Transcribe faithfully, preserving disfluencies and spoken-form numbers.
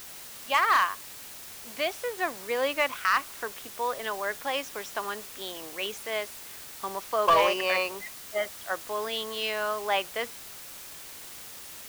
Yeah. This is a really good hack for people in a workplace where someone's being racist, homophobic, bullying. Or, or bullying you. Like this,